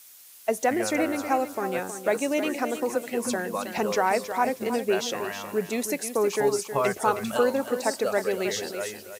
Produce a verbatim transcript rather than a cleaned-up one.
As demonstrated in California, regulating chemicals of concern can drive product innovation, reduce exposures, and prompt further protective regulations.